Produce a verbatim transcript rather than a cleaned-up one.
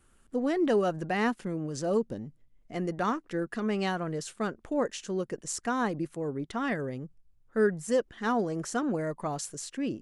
The window of the bathroom was open, and the doctor, coming out on his front porch to look at the sky before retiring, heard Zip howling somewhere across the street.